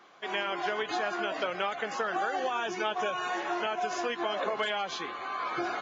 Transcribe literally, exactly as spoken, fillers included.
Right now, Joey Chestnut, though, not concerned. Very wise not to not to sleep on Kobayashi.